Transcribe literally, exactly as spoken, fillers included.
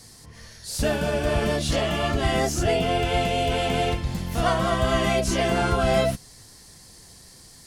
Search endlessly, find till we